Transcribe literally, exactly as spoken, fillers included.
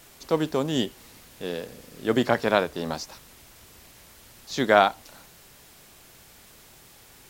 人々に、えー、呼びかけられていました。主が